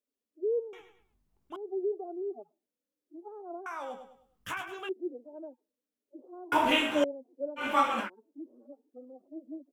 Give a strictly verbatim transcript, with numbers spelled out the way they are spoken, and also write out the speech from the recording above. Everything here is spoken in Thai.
วิ่งไม่กูวิ่งตอนนี้แบบมึงบ้าเหรอเปล่าข้ามยังไม่คิดเหมือนกันเลยเอาเพลงกูฟังมัน